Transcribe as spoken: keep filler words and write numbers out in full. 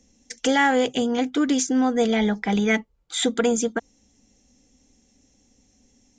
clave en el turismo de la localidad, su principal